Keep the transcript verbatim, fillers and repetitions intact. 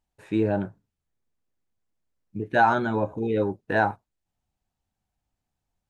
فيها انا بتاع انا واخويا وبتاع.